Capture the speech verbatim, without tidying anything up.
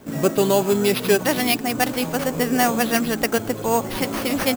W betonowym mieście... Wrażenie jak najbardziej pozytywne. Uważam, że tego typu przedsięwzięcia